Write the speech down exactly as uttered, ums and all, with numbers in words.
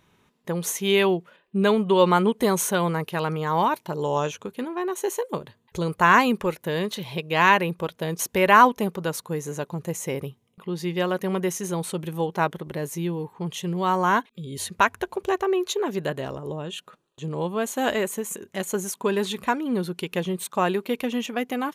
Então, se eu não dou manutenção naquela minha horta, lógico que não vai nascer cenoura. Plantar é importante, regar é importante, esperar o tempo das coisas acontecerem. Inclusive, ela tem uma decisão sobre voltar para o Brasil ou continuar lá, e isso impacta completamente na vida dela, lógico. De novo, essa, essas, essas escolhas de caminhos, o que, que a gente escolhe e o que, que a gente vai ter na